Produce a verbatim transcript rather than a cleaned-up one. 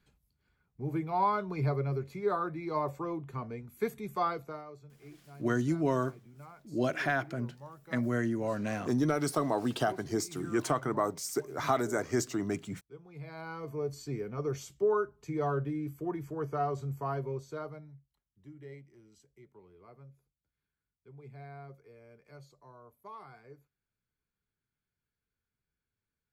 Moving on, we have another T R D off-road coming, fifty-five thousand eight hundred ninety-seven. Where you were, what happened, and where you are now. And you're not just talking about recapping history. You're talking about how does that history make you feel. Then we have, let's see, another Sport T R D, forty-four thousand five hundred seven. Due date is April eleventh. Then we have an S R five.